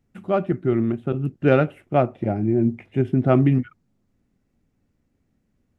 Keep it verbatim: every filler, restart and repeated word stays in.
Squat yapıyorum mesela, zıplayarak squat yani. Yani Türkçesini tam bilmiyorum.